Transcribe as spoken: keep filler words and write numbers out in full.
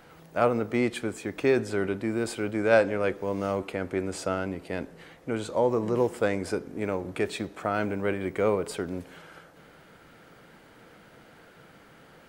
out on the beach with your kids, or to do this or to do that, and you're like, well, no, can't be in the sun, you can't, you know, just all the little things that, you know, get you primed and ready to go at certain